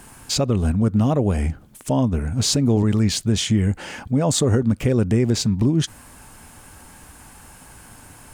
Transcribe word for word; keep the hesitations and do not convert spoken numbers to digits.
Sutherland with Not Away, Father, a single released this year. We also heard Michaela Davis and Blues